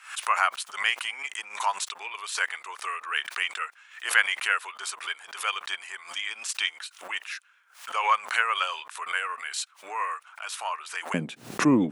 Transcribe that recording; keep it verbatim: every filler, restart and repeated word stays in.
It's perhaps the making in Constable of a second or third-rate painter, if any careful discipline had developed in him the instincts which, though unparalleled for narrowness, were, as far as they went, true